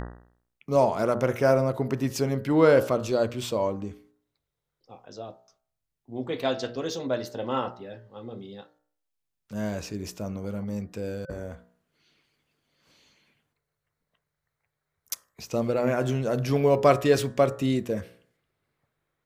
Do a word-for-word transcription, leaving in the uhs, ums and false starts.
No, era per creare una competizione in più e far girare più soldi. Ah, esatto. Comunque i calciatori sono belli stremati, eh? Mamma mia. Eh sì, li stanno veramente... Stanno veramente aggiung- aggiungono partite su partite.